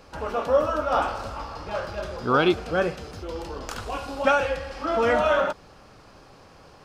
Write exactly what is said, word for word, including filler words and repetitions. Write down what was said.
Push up further or not? You gotta, you gotta go. You ready? Ready. Got it. Clear.